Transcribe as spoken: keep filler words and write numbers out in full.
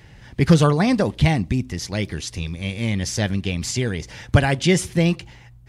because Orlando can beat this Lakers team in, in a seven-game series. But I just think